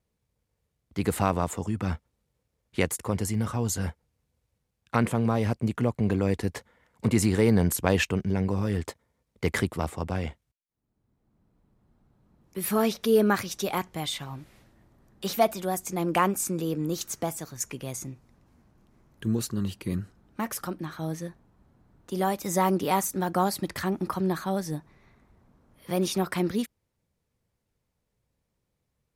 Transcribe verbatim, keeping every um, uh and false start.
Die Gefahr war vorüber. Jetzt konnte sie nach Hause. Anfang Mai hatten die Glocken geläutet und die Sirenen zwei Stunden lang geheult. Der Krieg war vorbei. Bevor ich gehe, mache ich dir Erdbeerschaum. Ich wette, du hast in deinem ganzen Leben nichts Besseres gegessen. Du musst noch nicht gehen. Max kommt nach Hause. Die Leute sagen, die ersten Waggons mit Kranken kommen nach Hause. Wenn ich noch keinen Brief...